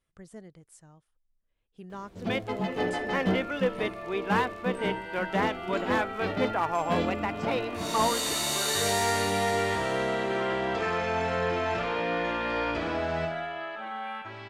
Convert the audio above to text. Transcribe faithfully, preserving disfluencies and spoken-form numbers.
presented itself. He knocked a bit and nibble a bit. We'd laugh at it, or Dad would have a fit. Oh, with that same old.